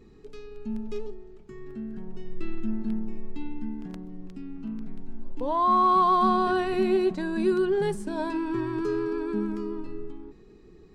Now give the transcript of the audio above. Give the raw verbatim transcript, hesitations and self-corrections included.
Boy, do you listen